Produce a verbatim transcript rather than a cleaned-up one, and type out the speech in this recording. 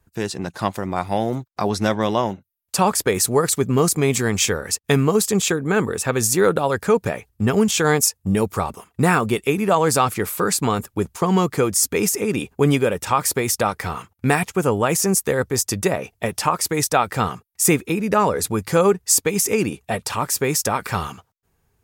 in the comfort of my home, I was never alone. Talkspace works with most major insurers, and most insured members have a zero dollars copay. No insurance, no problem. Now get eighty dollars off your first month with promo code space eighty when you go to Talkspace dot com. Match with a licensed therapist today at Talkspace dot com. Save eighty dollars with code space eighty at Talkspace dot com.